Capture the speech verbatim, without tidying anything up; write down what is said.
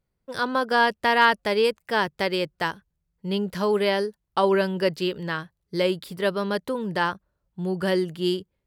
ꯂꯤꯁꯤꯡ ꯑꯃꯒ ꯇꯔꯥꯇꯔꯦꯠꯀ ꯇꯔꯦꯠꯇ ꯅꯤꯡꯊꯧꯔꯦꯜ ꯑꯧꯔꯪꯒꯖꯦꯕꯅ ꯂꯩꯈꯤꯗ꯭ꯔꯕ ꯃꯇꯨꯡꯗ ꯃꯨꯘꯜꯒꯤ